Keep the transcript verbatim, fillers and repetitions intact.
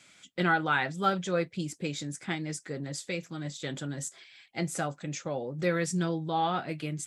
in our lives: love, joy, peace, patience, kindness, goodness, faithfulness, gentleness, and self-control. There is no law against